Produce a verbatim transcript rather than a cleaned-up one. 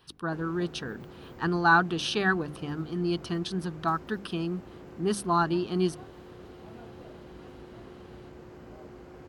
his brother Richard, and allowed to share with him in the attentions of Doctor King, Miss Lottie, and his